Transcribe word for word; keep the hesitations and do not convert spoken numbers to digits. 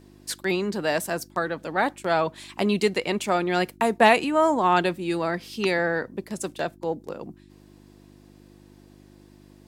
screened this as part of the retro, and you did the intro, and you're like, I bet you a lot of you are here because of Jeff Goldblum.